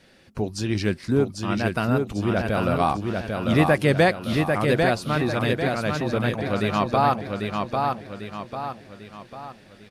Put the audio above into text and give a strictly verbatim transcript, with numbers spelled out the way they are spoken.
pour diriger le club, en attendant de trouver la perle rare. Il est à Québec, il est à Québec, en déplacement des Olympiques en Asie contre les remparts, contre les remparts, contre les remparts, contre les remparts.